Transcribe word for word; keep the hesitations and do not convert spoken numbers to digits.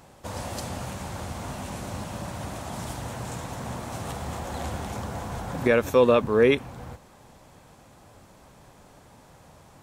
Got it filled up right